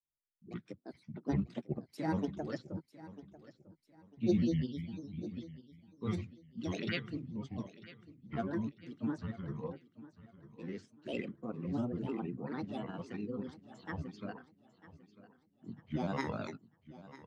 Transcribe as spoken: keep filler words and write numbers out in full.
Pues yo creo que nos hablando un poquito más de algo, este, por lo menos de la marihuana ya ha salido de esta censura. Ya,